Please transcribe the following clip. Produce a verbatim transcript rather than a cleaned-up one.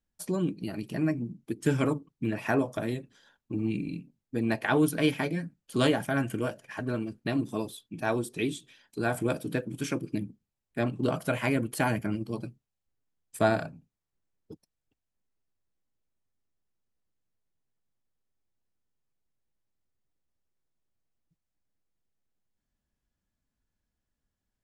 اصلا يعني كانك بتهرب من الحياه الواقعيه، م- بانك عاوز اي حاجه تضيع فعلا في الوقت لحد لما تنام وخلاص. انت عاوز تعيش، تضيع في الوقت وتاكل وتشرب وتنام. فاهم؟ وده اكتر حاجه بتساعدك على الموضوع ده. ف